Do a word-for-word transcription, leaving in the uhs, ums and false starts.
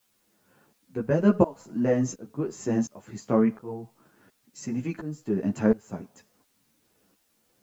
The Battle Box lends a good sense of historical significance to the entire site.